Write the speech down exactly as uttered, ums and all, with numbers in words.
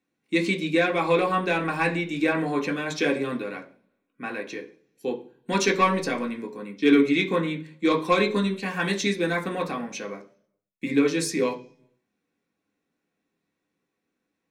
یکی دیگر و حالا هم در محلی دیگر محاکمه‌اش جریان دارد. ملکه: خب ما چه کار می‌توانیم بکنیم؟ جلوگیری کنیم یا کاری کنیم که همه چیز به نفع ما تمام شود؟ بیلاژ سیاه: